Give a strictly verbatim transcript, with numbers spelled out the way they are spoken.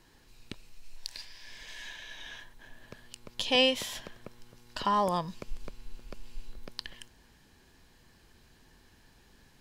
Case column.